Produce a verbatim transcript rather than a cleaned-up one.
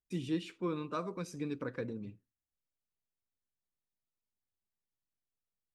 Esses dias, tipo, eu não tava conseguindo ir pra academia.